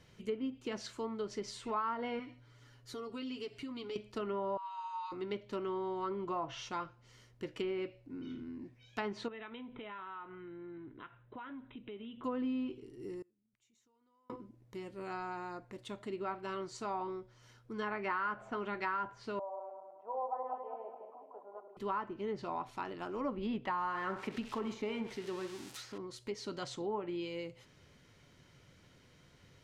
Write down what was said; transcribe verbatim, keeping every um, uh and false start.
I delitti a sfondo sessuale sono quelli che più mi mettono, mi mettono angoscia, perché mh, penso veramente a, mh, a quanti pericoli eh, ci sono per, uh, per ciò che riguarda, non so, un, una ragazza, un ragazzo giovane che comunque sono abituati, che ne so, a fare la loro vita, anche piccoli centri dove sono spesso da soli e